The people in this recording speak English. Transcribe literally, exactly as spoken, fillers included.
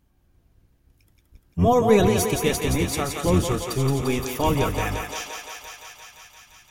More realistic estimates are closer to with foliar damage.